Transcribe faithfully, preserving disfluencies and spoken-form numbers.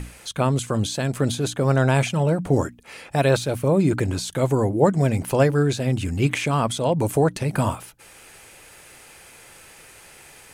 This comes from San Francisco International Airport. At S F O, you can discover award-winning flavors and unique shops all before takeoff.